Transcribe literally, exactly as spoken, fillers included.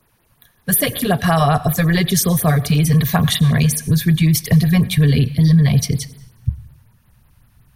The secular power of the religious authorities and functionaries was reduced and eventually eliminated.